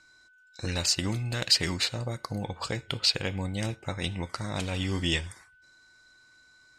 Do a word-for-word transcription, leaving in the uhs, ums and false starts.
La segunda se usaba como objeto ceremonial para invocar a la lluvia.